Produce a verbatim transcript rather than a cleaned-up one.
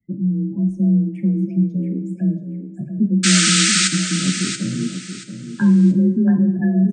Um, also translating of, of people who are in education. Um, and I think that with us,